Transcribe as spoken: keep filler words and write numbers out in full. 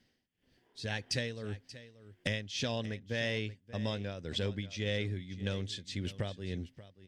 Zach Taylor, Zach Taylor and Sean and McVay, Sean McVay, among others. Among O B J, others. who you've known since he was probably in